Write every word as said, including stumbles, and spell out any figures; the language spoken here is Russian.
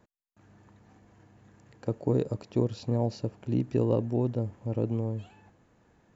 какой актер снялся в клипе loboda родной